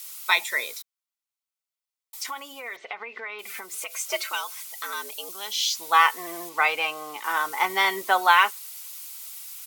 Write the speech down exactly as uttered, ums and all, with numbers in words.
by trade? twenty years, every grade from sixth to twelfth, um, English, Latin, writing, um, and then the last